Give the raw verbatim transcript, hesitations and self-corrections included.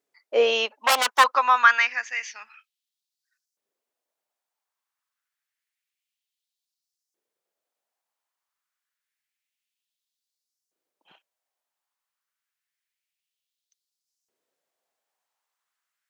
Y bueno, ¿tú cómo manejas eso?